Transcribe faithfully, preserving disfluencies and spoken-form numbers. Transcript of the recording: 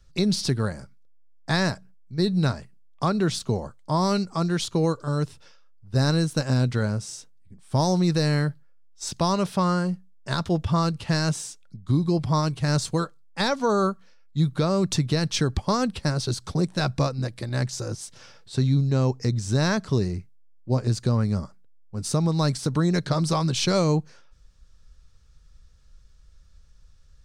Instagram at midnight underscore on underscore earth. That is the address. You can follow me there. Spotify, Apple Podcasts, Google Podcasts, wherever you go to get your podcast, just click that button that connects us so you know exactly what is going on. When someone like Sabrina comes on the show,